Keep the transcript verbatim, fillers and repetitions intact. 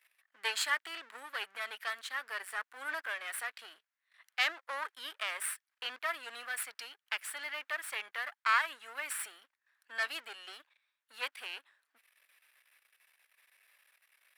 देशातील भूवैज्ञानिकांच्या गरजा पूर्ण करण्यासाठी M O E S inter university ॲक्सेलरेटर centre I U S C नवी दिल्ली येथे